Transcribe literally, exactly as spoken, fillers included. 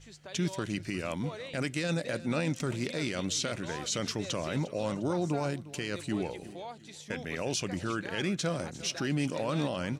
two thirty p m and again at nine thirty a m Saturday Central Time on Worldwide K F U O. It may also be heard anytime streaming online